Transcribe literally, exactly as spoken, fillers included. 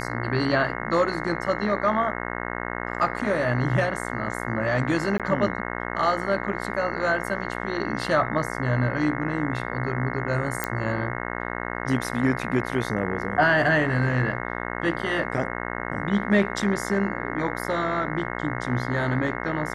gibi. Yani doğru düzgün tadı yok ama akıyor yani yersin aslında. Yani gözünü kapatıp Hmm. ağzına kurtçuk al- versem hiçbir şey yapmazsın yani. Ay bu neymiş odur budur demezsin yani. Cips bir götü götürüyorsun abi o zaman. Ay- Aynen öyle. Peki Kan- Big Mac'çi misin yoksa Big King'çi misin? Yani McDonald's